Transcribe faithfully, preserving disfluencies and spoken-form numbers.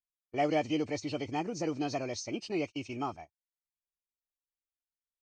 Laureat wielu prestiżowych nagród zarówno za role sceniczne, jak i filmowe.